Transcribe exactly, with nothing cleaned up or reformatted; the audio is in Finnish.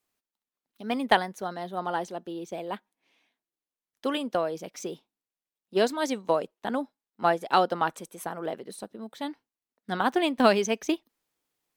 Ja menin Talent Suomeen suomalaisilla biiseillä. Tulin toiseksi. Jos mä olisin voittanut, mä olisin automaattisesti saanut levytyssopimuksen. No mä tulin toiseksi.